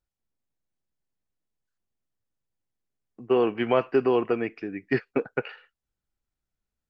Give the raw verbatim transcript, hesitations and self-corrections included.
Doğru, bir madde de oradan ekledik.